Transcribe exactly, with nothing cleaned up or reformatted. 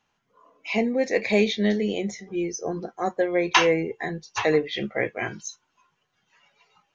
Henwood occasionally interviews on other radio and television programs.